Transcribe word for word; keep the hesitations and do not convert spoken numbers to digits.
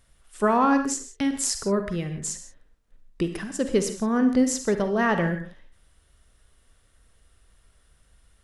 frogs and scorpions. Because of his fondness for the latter,